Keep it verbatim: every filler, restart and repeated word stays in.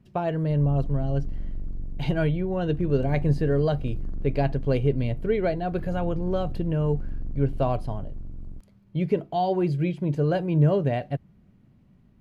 Spider-Man Miles Morales? And are you one of the people that I consider lucky that got to play Hitman three right now? Because I would love to know your thoughts on it. You can always reach me to let me know that at